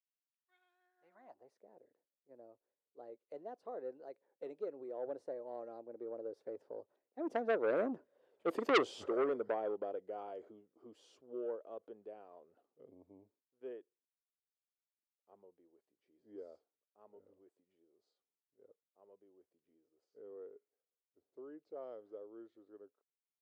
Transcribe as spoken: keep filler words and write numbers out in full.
They ran. They scattered. You know, like, and that's hard. And like, and again, we all want to say, "Oh no, I'm going to be one of those faithful." How many times I've ran? I think there's a story in the Bible about a guy who who swore up and down mm-hmm. that I'm gonna be with you, Jesus. Yeah, I'm gonna yeah. be with you, Jesus. Yeah, I'm gonna be with you, Jesus. Anyway, the three times that rooster's gonna